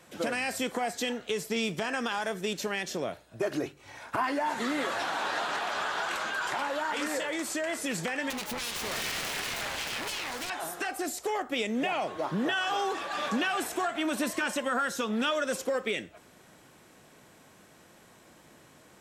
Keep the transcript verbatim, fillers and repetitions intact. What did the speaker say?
Can I ask you a question? Is the venom out of the tarantula? Deadly. I am here. I am are, you, here. Are you serious? There's venom in the tarantula. No, that's, that's a scorpion. No. Yeah, yeah. No. No scorpion was discussed at rehearsal. No to the scorpion.